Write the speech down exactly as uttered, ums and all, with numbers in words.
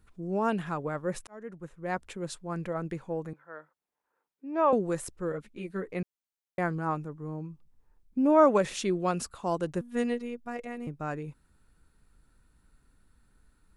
One, however, started with rapturous wonder on beholding her. No whisper of eager interest ran round the room, nor was she once called a divinity by anybody.